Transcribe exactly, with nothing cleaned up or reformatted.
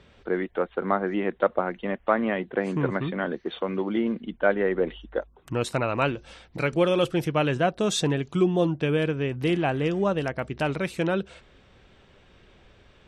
previsto hacer más de diez etapas aquí en España y tres uh-huh. internacionales, que son Dublín, Italia y Bélgica. No está nada mal. Recuerdo los principales datos en el Club Monteverde de La Legua, de la capital regional.